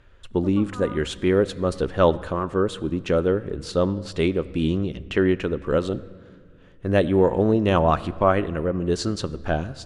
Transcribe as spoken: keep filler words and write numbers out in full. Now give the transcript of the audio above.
It's believed that your spirits must have held converse with each other in some state of being anterior to the present, and that you are only now occupied in a reminiscence of the past.